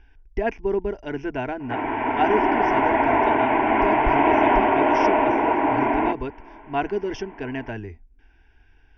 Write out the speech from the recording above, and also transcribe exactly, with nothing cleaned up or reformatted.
त्याचबरोबर अर्जदारांना आरएसटी सादर करताना त्या भरण्यासाठी आवश्यक असलेल्या माहितीबाबत मार्गदर्शन करण्यात आले.